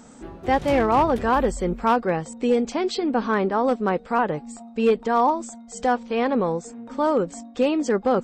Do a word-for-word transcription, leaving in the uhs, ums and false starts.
that they are all a goddess in progress. The intention behind all of my products, be it dolls, stuffed animals, clothes, games or books,